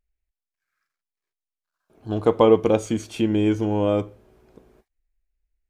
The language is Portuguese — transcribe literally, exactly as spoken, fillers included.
Nunca parou pra assistir mesmo a...